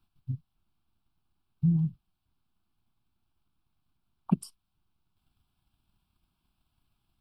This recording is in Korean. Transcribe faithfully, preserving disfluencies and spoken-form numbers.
음, 그치.